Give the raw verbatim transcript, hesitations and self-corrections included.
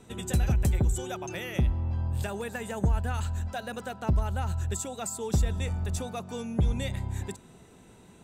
Ibichana gatake ko soya ba be La wela ya wada talemata tabala the shoga socialist the choga community